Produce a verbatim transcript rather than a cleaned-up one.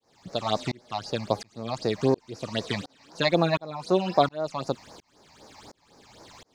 terapi pasien covid sembilan belas yaitu ivermectin. Saya akan menanyakan langsung pada salah satu